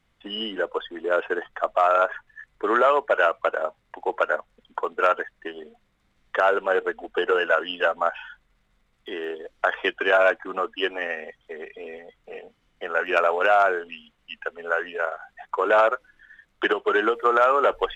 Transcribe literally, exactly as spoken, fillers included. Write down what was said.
sí, y la posibilidad de hacer escapadas, por un lado para para un poco para encontrar este calma y recupero de la vida más eh, ajetreada que uno tiene eh, eh, en la vida laboral y, y también la vida escolar, pero por el otro lado la posibilidad